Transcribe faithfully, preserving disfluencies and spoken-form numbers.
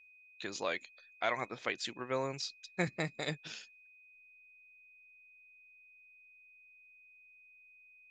because like I don't have to fight supervillains.